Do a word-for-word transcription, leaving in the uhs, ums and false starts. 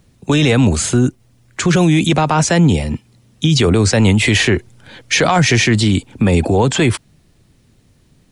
威廉姆斯出生于一八八三年，一九六三年去世，是二十世纪美国最